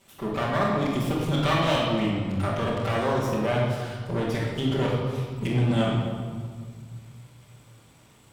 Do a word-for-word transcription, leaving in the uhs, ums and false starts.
Рукомаху. И, собственно, Камагуин, который показал себя в этих играх именно